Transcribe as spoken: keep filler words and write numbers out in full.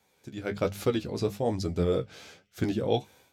die halt gerade völlig außer Form sind. Da finde ich auch,